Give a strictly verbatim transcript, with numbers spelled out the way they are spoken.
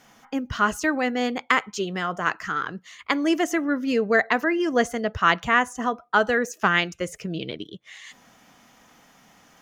imposter women at gmail dot com and leave us a review wherever you listen to podcasts to help others find this community.